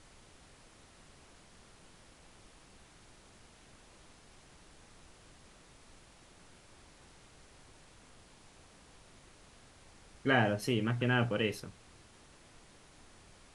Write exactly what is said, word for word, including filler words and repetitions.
Claro, sí, más que nada por eso.